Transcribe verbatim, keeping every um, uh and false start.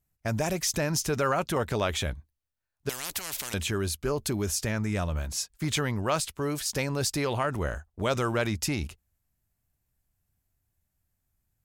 And that extends to their outdoor collection. Their outdoor furniture is built to withstand the elements, featuring rust-proof stainless steel hardware, weather-ready teak,